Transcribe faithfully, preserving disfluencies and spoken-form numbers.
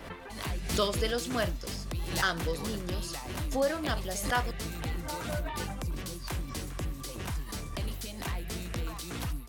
Dos de los muertos, ambos niños, fueron aplastados.